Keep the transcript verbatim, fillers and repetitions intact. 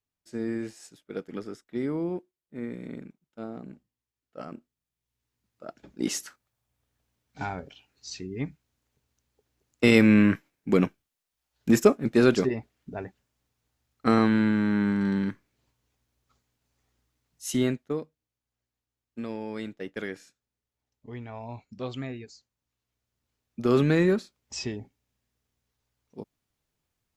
Entonces, espérate, los escribo. eh, tan, tan, tan. Listo. A ver, sí, Em, bueno, ¿listo? Empiezo yo. sí, dale. Am, ciento noventa y tres. Uy, no, dos medios. ¿Dos medios? Sí,